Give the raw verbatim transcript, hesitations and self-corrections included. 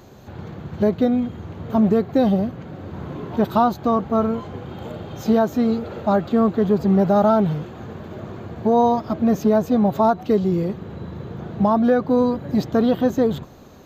लेकिन हम देखते हैं कि ख़ास तौर पर सियासी पार्टियों के जो ज़िम्मेदारान हैं वो अपने सियासी मफाद के लिए मामले को इस तरीक़े से